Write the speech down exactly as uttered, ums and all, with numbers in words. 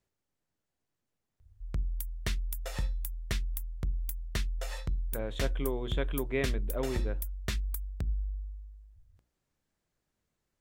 ده شكله شكله جامد قوي ده.